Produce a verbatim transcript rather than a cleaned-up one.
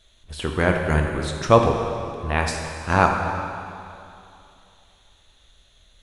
Mister Gradgrind was troubled and asked how.